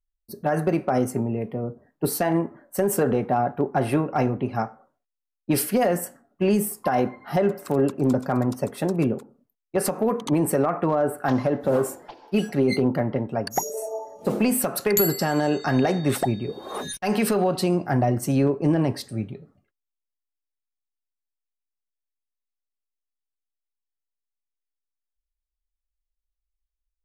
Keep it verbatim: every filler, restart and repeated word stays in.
Raspberry Pi simulator to send sensor data to Azure IoT Hub? If yes, please type helpful in the comment section below. Your support means a lot to us and helps us keep creating content like this. So please subscribe to the channel and like this video. Thank you for watching, and I'll see you in the next video.